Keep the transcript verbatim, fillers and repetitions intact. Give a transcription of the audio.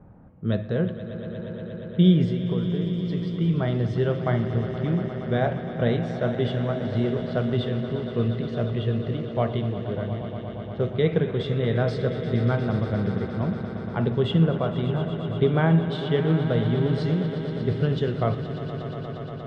Method P is equal to sixty minus zero point two Q, where price subdivision one zero, subdivision two twenty, subdivision three fourteen கொடுக்குறாங்க. So கேட்குற கொஷினில் எல்லா step demand நம்ம கண்டுபிடிக்கணும். அந்த கொஷினில் பார்த்தீங்கன்னா demand schedule by using differential calculation